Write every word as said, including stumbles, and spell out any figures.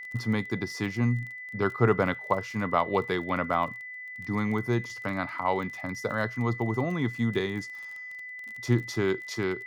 to make the decision. There could have been a question about what they went about doing with it, just depending on how intense that reaction was. But with only a few days to to to